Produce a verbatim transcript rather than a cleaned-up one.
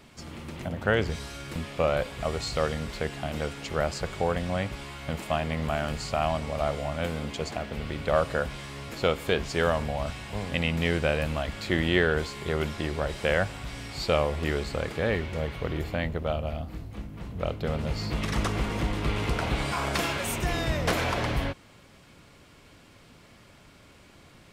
Kind of crazy. But I was starting to kind of dress accordingly and finding my own style and what I wanted, and it just happened to be darker. So it fit Zero more. Mm. And he knew that in like two years, it would be right there. So he was like, hey, like, what do you think about, uh, about doing this?